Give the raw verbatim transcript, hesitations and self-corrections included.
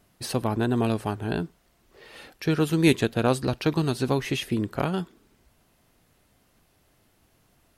rysowane, namalowane. Czy rozumiecie teraz, dlaczego nazywał się Świnka?